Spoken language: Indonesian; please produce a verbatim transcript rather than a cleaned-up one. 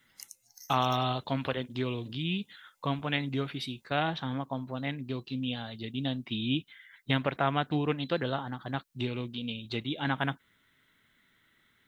uh, komponen geologi, komponen geofisika, sama komponen geokimia. Jadi nanti yang pertama turun itu adalah anak-anak geologi nih. Jadi anak-anak